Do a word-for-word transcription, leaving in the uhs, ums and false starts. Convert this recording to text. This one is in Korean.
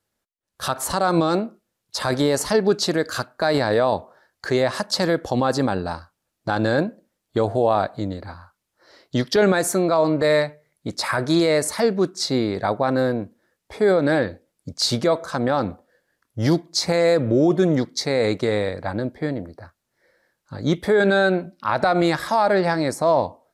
각 사람은 자기의 살붙이를 가까이 하여 그의 하체를 범하지 말라. 나는 여호와이니라. 육 절 말씀 가운데 이 자기의 살붙이라고 하는 표현을 직역하면 육체, 모든 육체에게라는 표현입니다. 이 표현은 아담이 하와를 향해서